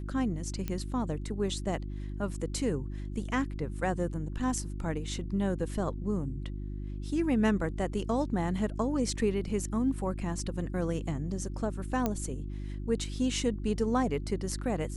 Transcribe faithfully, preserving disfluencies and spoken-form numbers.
kindness to his father to wish that, of the two, the active rather than the passive party should know the felt wound. He remembered that the old man had always treated his own forecast of an early end as a clever fallacy, which he should be delighted to discredit